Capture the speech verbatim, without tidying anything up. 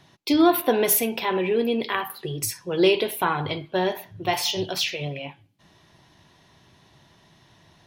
Two of the missing Cameroonian athletes were later found in Perth, Western Australia.